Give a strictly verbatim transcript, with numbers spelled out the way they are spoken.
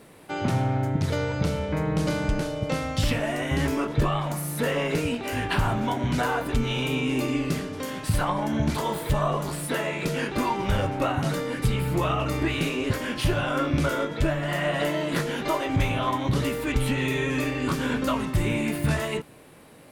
J'aime penser à mon avenir sans trop forcer pour ne pas y voir le pire. Je me perds dans les méandres du futur, dans les défaites.